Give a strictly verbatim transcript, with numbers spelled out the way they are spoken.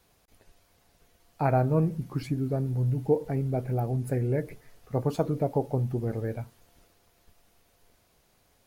Hara non ikusi dudan munduko hainbat laguntzailek proposatutako kontu berbera.